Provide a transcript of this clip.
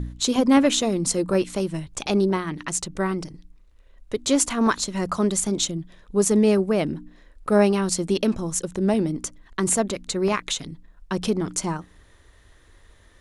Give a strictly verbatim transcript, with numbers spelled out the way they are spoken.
She had never shown so great favour to any man as to Brandon, but just how much of her condescension was a mere whim, growing out of the impulse of the moment and subject to reaction, I could not tell.